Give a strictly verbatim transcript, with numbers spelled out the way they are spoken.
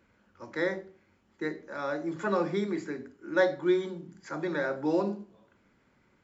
Okay, that uh, in front of him is a light green, something like a bone.